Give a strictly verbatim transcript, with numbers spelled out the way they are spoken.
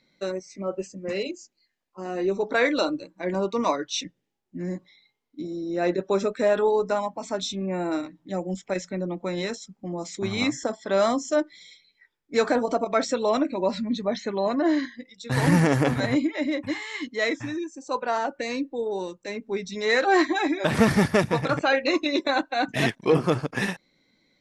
esse final desse mês, aí eu vou pra Irlanda, a Irlanda do Norte, né? E aí depois eu quero dar uma passadinha em alguns países que eu ainda não conheço, como a Aham. Suíça, a França, e eu quero voltar para Barcelona, que eu gosto muito de Barcelona, e de Londres também. E aí, se, se sobrar tempo, tempo e dinheiro, eu vou para Sardinha. Pô,